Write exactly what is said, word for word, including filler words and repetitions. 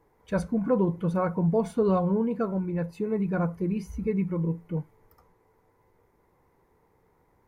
Ciascun prodotto sarà composto da un'unica combinazione di caratteristiche di prodotto.